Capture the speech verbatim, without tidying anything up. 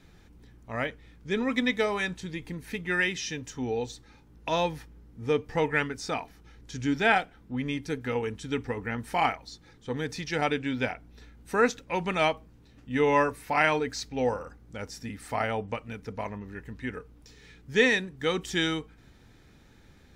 All right. Then we're going to go into the configuration tools of the program itself. To do that, we need to go into the program files. So I'm going to teach you how to do that. First, open up your File Explorer. That's the File button at the bottom of your computer. Then go to